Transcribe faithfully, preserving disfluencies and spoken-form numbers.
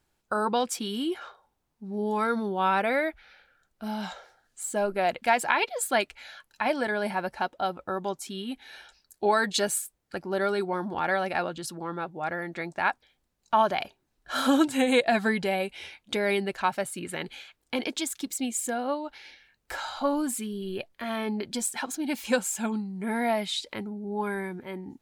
herbal tea, warm water. Oh, so good. Guys, I just like, I literally have a cup of herbal tea or just like literally warm water. Like I will just warm up water and drink that all day, all day, every day during the kapha season. And it just keeps me so cozy and just helps me to feel so nourished and warm and